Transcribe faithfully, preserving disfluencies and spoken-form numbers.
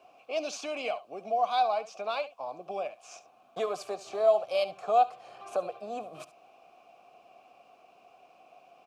In the studio with more highlights tonight on The Blitz. It was Fitzgerald and Cook. Some Eve.